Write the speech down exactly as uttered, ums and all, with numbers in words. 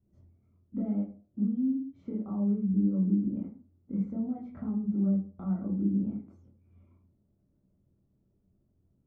that we should always be obedient. There's so much comes with our obedience.